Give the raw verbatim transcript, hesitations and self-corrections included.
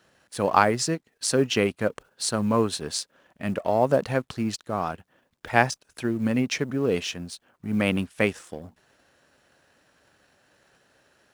So Isaac, so Jacob, so Moses, and all that have pleased God, passed through many tribulations, remaining faithful.